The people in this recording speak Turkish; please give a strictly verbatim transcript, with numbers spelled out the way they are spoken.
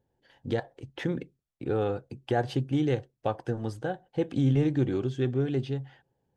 Ge- tüm e, gerçekliğiyle baktığımızda hep iyileri görüyoruz ve böylece